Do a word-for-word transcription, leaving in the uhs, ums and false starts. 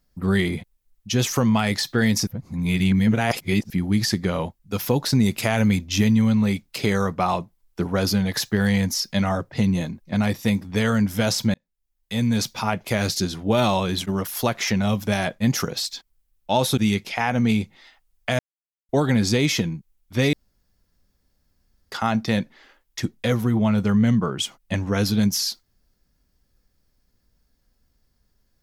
agree. Just from my experience a few weeks ago, the folks in the Academy genuinely care about the resident experience and our opinion. And I think their investment in this podcast as well is a reflection of that interest. Also, the Academy as an organization, they content to every one of their members and residents